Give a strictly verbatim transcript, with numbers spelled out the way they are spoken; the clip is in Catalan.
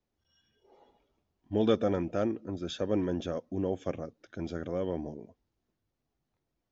Molt de tant en tant ens deixaven menjar un ou ferrat, que ens agradava molt.